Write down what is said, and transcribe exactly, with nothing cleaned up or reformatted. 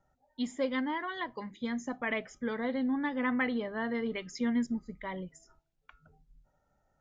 Y se ganaron la confianza para explorar en una gran variedad de direcciones musicales.